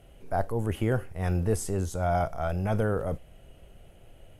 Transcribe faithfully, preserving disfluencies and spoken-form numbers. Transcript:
Back over here, and this is uh, another uh,